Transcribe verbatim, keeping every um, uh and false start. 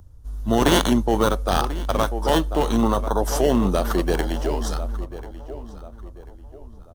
Morì in povertà, raccolto in una profonda fede religiosa.